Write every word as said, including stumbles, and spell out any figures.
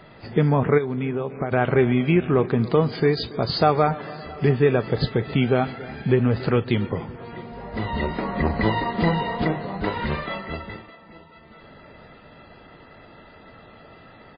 hemos reunido para revivir lo que entonces pasaba desde la perspectiva de nuestro tiempo.